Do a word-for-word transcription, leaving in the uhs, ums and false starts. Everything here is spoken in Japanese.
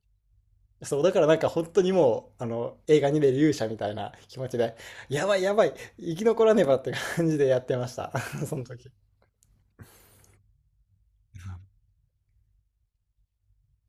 そう、だからなんか本当にもう、あの、映画に出る勇者みたいな気持ちで、やばいやばい、生き残らねばって感じでやってました。その時。